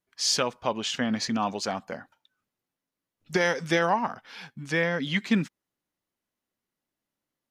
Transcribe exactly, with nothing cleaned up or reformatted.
self-published fantasy novels out there. There, there are. There, you can